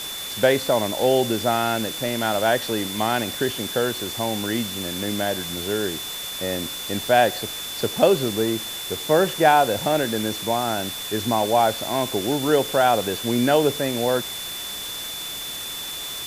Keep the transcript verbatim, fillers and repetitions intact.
It's based on an old design that came out of actually mine and Christian Curtis's home region in New Madrid, Missouri. And in fact, supposedly, the first guy that hunted in this blind is my wife's uncle. We're real proud of this. We know the thing works.